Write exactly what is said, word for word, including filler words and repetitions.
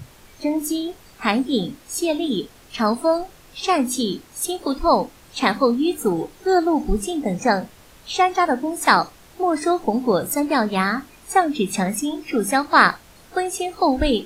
征激、寒饮、泄痢、潮风、疝气、心腹痛、产后瘀阻、恶露不尽等症。山楂的功效：没收红果酸掉牙，降脂强心，助消化，温馨厚味，